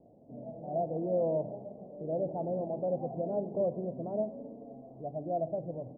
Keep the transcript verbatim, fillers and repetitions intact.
La verdad que llevo tiradores a menos motor excepcional todo el fin de semana y a Santiago de la Salle por